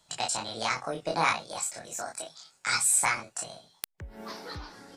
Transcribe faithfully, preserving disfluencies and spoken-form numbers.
katika chaneli yako ipendayo ya Stori Zote. Asante.